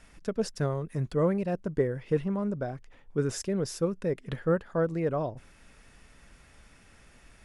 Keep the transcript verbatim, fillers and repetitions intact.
picked up a stone and throwing it at the bear, hit him on the back, where the skin was so thick it hurt hardly at all.